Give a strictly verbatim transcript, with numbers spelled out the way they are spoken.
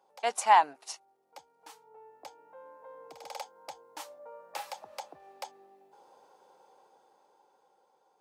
attempt,